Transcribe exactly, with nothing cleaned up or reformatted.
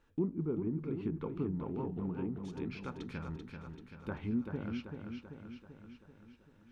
Unüberwindliche Doppelmauer umringt den Stadtkern. Dahinter